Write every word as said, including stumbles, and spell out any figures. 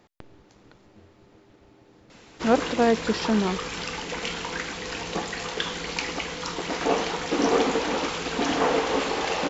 мертвая тишина